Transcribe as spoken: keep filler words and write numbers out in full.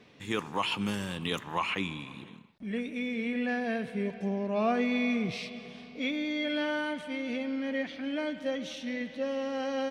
الرحمن الرحيم لإيلاف قريش إيلافهم رحلة الشتاء